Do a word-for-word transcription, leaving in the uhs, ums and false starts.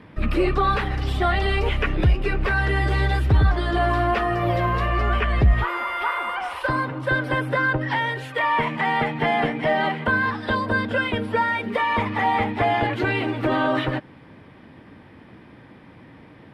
You keep on shining, make it brighter than a spotlight. Sometimes I stop and stare, follow my dreams like that. Dream glow.